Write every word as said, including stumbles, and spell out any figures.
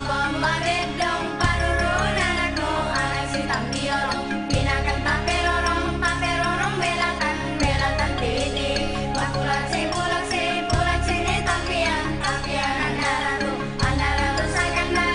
Pembaret dong parurun anakku anak si tambiolong pinakan taperorong taperorong belatan belatan titi bakulan si bulak si bulak sini tampian tampian andaranku andaranku sakanda